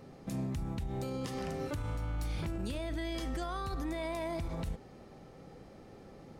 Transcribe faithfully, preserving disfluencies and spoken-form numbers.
Niewygodne.